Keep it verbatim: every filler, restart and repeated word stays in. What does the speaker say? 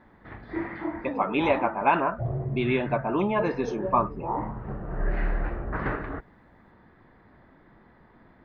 De familia catalana, vivió en Cataluña desde su infancia.